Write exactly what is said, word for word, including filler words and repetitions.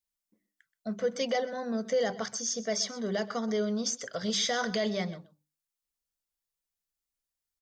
On peut également noter la participation de l'accordéoniste Richard Galliano.